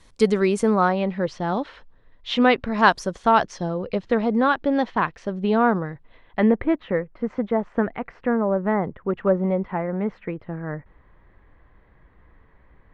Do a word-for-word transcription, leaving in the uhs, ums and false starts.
Did the reason lie in herself? She might perhaps have thought so if there had not been the facts of the armor and the picture to suggest some external event which was an entire mystery to her.